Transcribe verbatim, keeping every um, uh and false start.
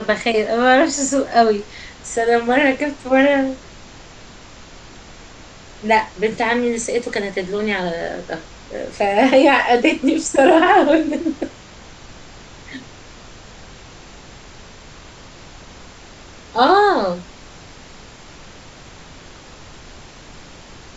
بخير، انا ما بعرفش اسوق قوي. بس انا مره ركبت مره. لا، بنت عمي اللي سقته كانت هتدلوني على ظهر، فهي عقدتني بصراحه. اه.